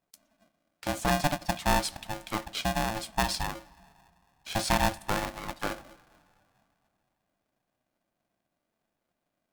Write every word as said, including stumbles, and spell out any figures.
She fronted up the choice between coach and espresso. She settled for